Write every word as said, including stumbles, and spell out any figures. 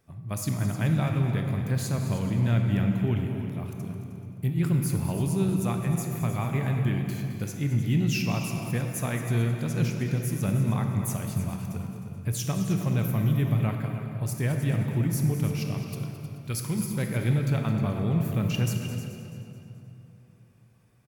was ihm eine Einladung der Contessa Paolina Biancoli einbrachte. In ihrem Zuhause sah Enzo Ferrari ein Bild, das eben jenes schwarze Pferd zeigte, das er später zu seinem Markenzeichen machte. Es stammte von der Familie Baracca, aus der Biancolis Mutter stammte. Das Kunstwerk erinnerte an Baron Francesco